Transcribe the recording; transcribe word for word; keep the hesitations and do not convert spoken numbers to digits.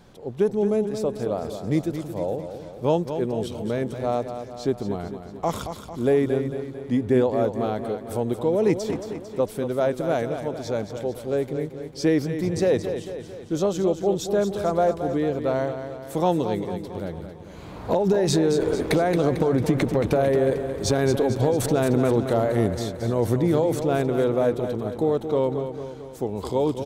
Op dit moment is dat helaas niet het geval, want in onze gemeenteraad zitten maar acht leden die deel uitmaken van de coalitie. Dat vinden wij te weinig, want er zijn per slotverrekening zeventien zetels. Dus als u op ons stemt, gaan wij proberen daar verandering in te brengen. Al deze kleinere politieke partijen zijn het op hoofdlijnen met elkaar eens. En over die hoofdlijnen willen wij tot een akkoord komen voor een grote